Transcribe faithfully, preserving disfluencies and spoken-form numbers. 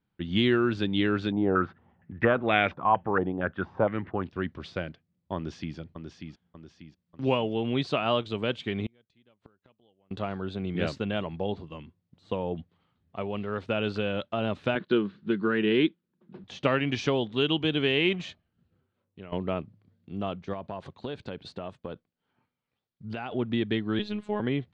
for years and years and years, dead last, operating at just seven point three percent on the season. On the season. On the season. On the well, season. When we saw Alex Ovechkin, he got teed up for a couple of one-timers, and he missed yeah. the net on both of them. So I wonder if that is a an effect of the grade eight starting to show a little bit of age. You know, not not drop off a cliff type of stuff, but that would be a big reason for me.